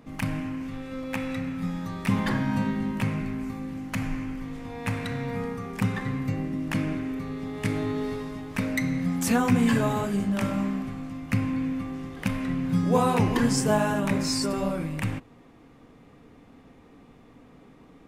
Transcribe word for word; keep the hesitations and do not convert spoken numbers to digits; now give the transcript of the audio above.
Tell me all you know. What was that old story?